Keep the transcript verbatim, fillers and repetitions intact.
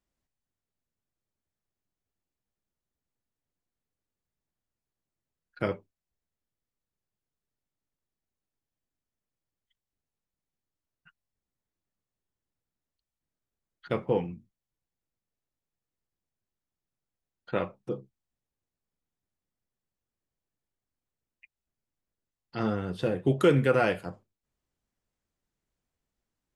ครับครับผมครับอ่าใช่ Google ก็ได้ครับ